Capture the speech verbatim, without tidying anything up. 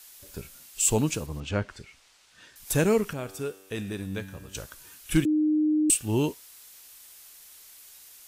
sonuç alınacaktır. Terör kartı ellerinde kalacak. Türkiye